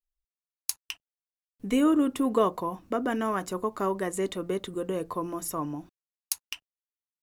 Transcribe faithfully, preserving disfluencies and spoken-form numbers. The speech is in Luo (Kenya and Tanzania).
Dhi uru tug oko, baba nowacho kokawo gaset obet godo e kom osomo.